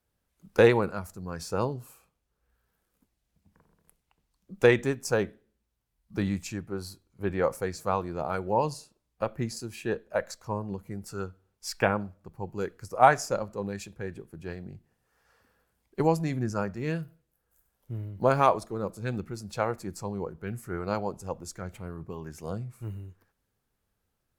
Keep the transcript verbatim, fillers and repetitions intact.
They went after myself. They did take the YouTuber's video at face value that I was a piece of shit ex-con looking to scam the public, because I set a donation page up for Jamie. It wasn't even his idea. Mm. My heart was going out to him. The prison charity had told me what he'd been through, and I wanted to help this guy try and rebuild his life. Mm-hmm.